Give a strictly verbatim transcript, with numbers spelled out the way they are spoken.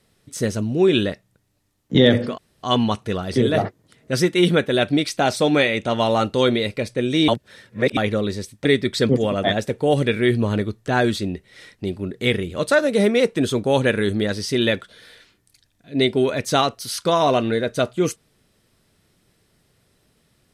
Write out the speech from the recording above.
itsensä muille yep. ammattilaisille. Kyllä. Ja sitten ihmetellään, että miksi tämä some ei tavallaan toimi ehkä sitten liian vaihdollisesti yrityksen puolelta, ja sitten kohderyhmä on niin kuin täysin niin kuin eri. Oletko sä jotenkin hei, miettinyt sun kohderyhmiä siis silleen, niin kuin, että sä oot skaalannut niitä, että sä oot just